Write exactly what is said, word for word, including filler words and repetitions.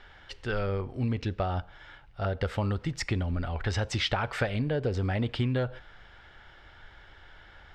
äh, unmittelbar äh, davon Notiz genommen auch. Das hat sich stark verändert. Also meine Kinder